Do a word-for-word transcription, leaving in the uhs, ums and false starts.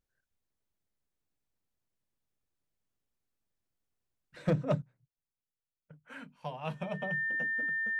好啊。